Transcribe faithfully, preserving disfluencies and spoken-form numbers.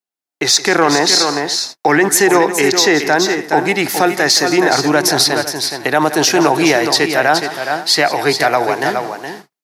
Eskerronez, olentzero etxeetan ogirik falta ezedin arduratzen zen. Eramaten zuen ogia etxeetara, zea hogeita lauan, eh?